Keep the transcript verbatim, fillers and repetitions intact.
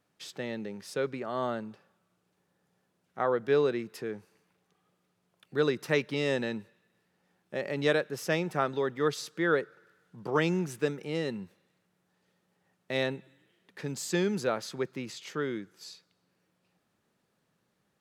understanding, so beyond our ability to really take in, and and yet at the same time, Lord, your Spirit brings them in and consumes us with these truths.